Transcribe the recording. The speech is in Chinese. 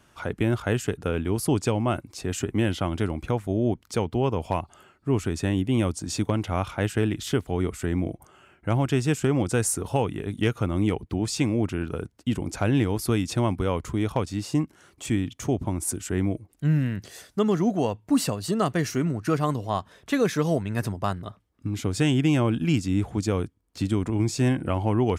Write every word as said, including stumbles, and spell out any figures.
海边海水的流速较慢，且水面上这种漂浮物较多的话，入水前一定要仔细观察海水里是否有水母。然后这些水母在死后也也可能有毒性物质的一种残留，所以千万不要出于好奇心去触碰死水母。嗯，那么如果不小心呢被水母蛰伤的话，这个时候我们应该怎么办呢？嗯，首先一定要立即呼叫急救中心，然后如果